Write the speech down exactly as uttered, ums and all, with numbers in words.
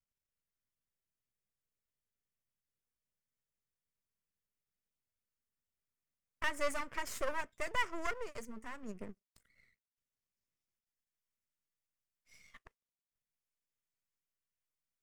Às vezes é um cachorro até da rua mesmo, tá, amiga?